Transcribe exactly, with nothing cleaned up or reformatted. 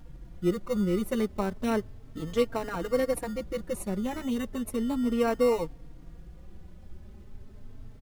இருக்கும் நெரிசலை பார்த்தால் இன்றைக்கான அலுவலக சந்திப்பிற்கு சரியான நேரத்தில் செல்ல முடியாதோ?